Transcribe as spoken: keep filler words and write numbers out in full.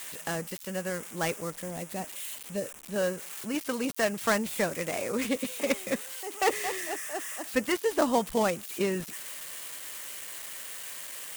uh, just another light worker. I've got the the Lisa Lisa and Friends show today. But this is the whole point, is